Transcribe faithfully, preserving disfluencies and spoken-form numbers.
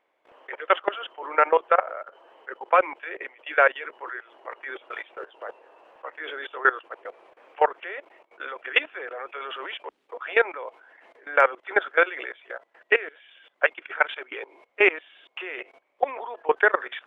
entre otras cosas por una nota preocupante emitida ayer por el Partido Socialista de España, el Partido Socialista Obrero Español. Porque lo que dice la nota de los obispos, cogiendo la doctrina social de la Iglesia, es, hay que fijarse bien, es que un grupo terrorista